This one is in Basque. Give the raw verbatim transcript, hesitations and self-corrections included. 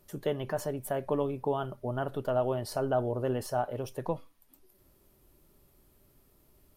Zuten nekazaritza ekologikoan onartuta dagoen salda bordelesa erosteko?